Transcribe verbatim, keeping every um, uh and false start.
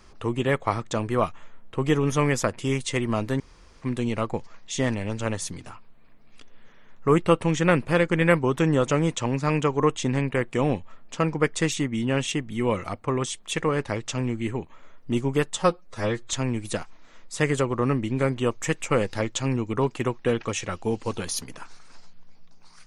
독일의 과학 장비와 독일 운송회사 디에이치엘이 만든 품 등이라고 씨엔엔은 전했습니다. 로이터 통신은 페레그린의 모든 여정이 정상적으로 진행될 경우 천구백칠십이년 십이월 아폴로 십칠호의 달 착륙 이후 미국의 첫 달 착륙이자 세계적으로는 민간 기업 최초의 달 착륙으로 기록될 것이라고 보도했습니다.